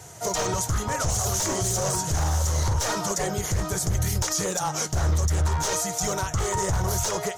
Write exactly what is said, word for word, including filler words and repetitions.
Como los primeros soy soldado, tanto que mi gente es mi trinchera, tanto que tu posición aérea no es lo que